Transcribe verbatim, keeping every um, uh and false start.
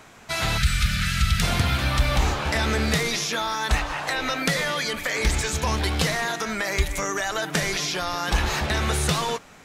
Emanation and a million faces formed together, made for elevation.